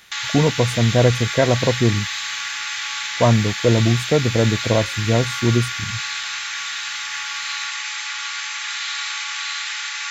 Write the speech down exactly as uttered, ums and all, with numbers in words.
qualcuno possa andare a cercarla proprio lì, quando quella busta dovrebbe trovarsi già al suo destino.